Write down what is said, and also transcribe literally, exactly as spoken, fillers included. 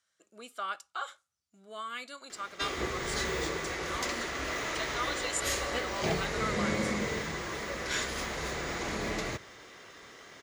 we thought, oh, why don't we talk about voice recognition technology? Technology is something that we all have in our lives.